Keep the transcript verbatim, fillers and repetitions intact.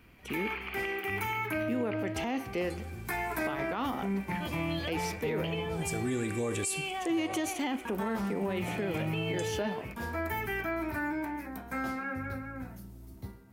You, you were protected by God, a spirit. It's a really gorgeous. So you just have to work your way through it yourself.